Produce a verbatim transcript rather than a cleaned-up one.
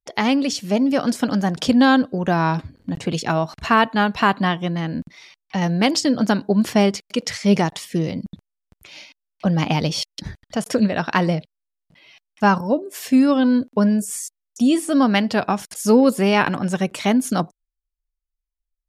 eigentlich, wenn wir uns von unseren Kindern oder natürlich auch Partnern, Partnerinnen, äh, Menschen in unserem Umfeld getriggert fühlen. Und mal ehrlich, das tun wir doch alle. Warum führen uns diese Momente oft so sehr an unsere Grenzen,